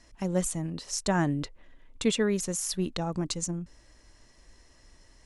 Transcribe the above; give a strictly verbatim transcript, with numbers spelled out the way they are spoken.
I listened, stunned, to Teresa's sweet dogmatism.